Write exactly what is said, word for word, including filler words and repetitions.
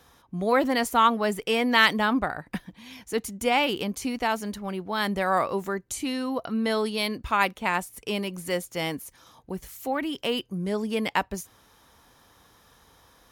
More Than a Song was in that number. So today in two thousand twenty-one, there are over two million podcasts in existence with forty-eight million episodes.